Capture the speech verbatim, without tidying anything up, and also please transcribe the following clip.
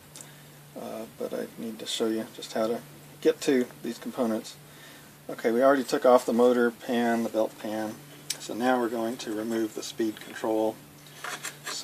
uh, but I need to show you just how to get to these components. Okay, we already took off the motor pan, the belt pan, so now we're going to remove the speed control.